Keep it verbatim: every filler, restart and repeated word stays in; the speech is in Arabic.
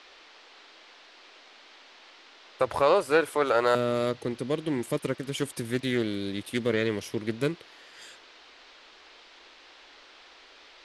طب خلاص زي الفل. انا كنت برضو من فترة كده شفت فيديو اليوتيوبر يعني مشهور جدا.